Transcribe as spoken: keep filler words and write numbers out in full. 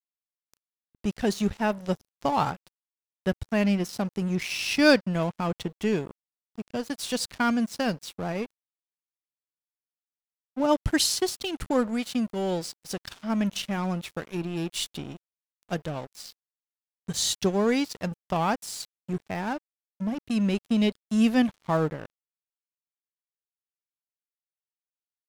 because you have the thought that planning is something you should know how to do, because it's just common sense, right? Well, persisting toward reaching goals is a common challenge for A D H D adults. The stories and thoughts you have might be making it even harder.